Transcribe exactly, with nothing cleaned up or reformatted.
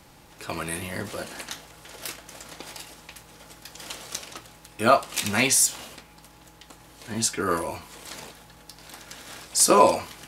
coming in here, but yep, nice, nice girl. So